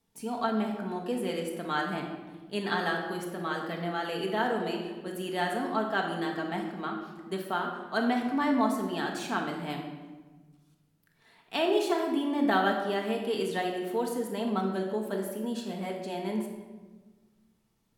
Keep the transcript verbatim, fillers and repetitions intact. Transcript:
ایجنسیوں اور محکموں کے زیر استعمال ہیں۔ ان آلات کو استعمال کرنے والے اداروں میں وزیر اعظم اور کابینہ کا محکمہ دفاع اور محکمہ موسمیات شامل ہیں۔ عینی شاہدین نے دعویٰ کیا ہے کہ اسرائیلی فورسز نے منگل کو فلسطینی شہر جینن